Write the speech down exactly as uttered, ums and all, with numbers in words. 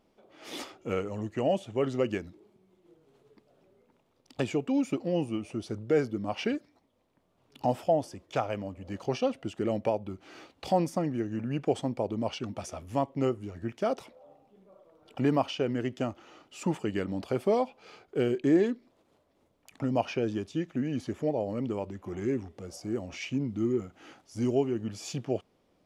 euh, en l'occurrence Volkswagen. Et surtout, ce onze, ce, cette baisse de marché, en France, c'est carrément du décrochage, puisque là, on part de trente-cinq virgule huit pour cent de part de marché, on passe à vingt-neuf virgule quatre pour cent. Les marchés américains souffrent également très fort, euh, et le marché asiatique, lui, il s'effondre avant même d'avoir décollé. Vous passez en Chine de zéro virgule six pour cent.